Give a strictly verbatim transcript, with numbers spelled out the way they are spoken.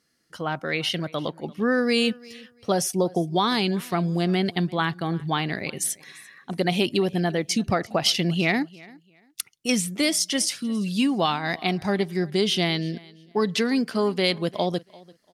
collaboration with a local brewery, plus local wine from women and Black-owned wineries. I'm going to hit you with another two-part question here. Is this just who you are and part of your vision, or during COVID with all the